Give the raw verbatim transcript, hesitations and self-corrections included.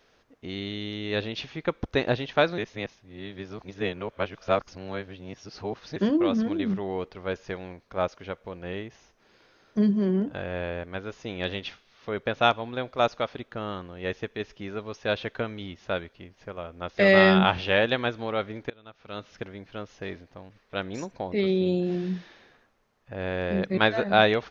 E a gente fica, tem- a gente faz um assim, assim, visu Mizenô, Bajukusatsu, um Evinícius Rufus. Esse próximo livro, Uhum, o outro, vai ser um clássico japonês. uhum, É, mas assim, a gente foi pensar, ah, vamos ler um clássico africano. E aí você pesquisa, você acha Camus, sabe? Que, sei lá, nasceu na é, Argélia, mas morou a vida inteira na França, escreveu em francês. Então, pra mim não conta, assim. sim, é É, mas verdade. aí eu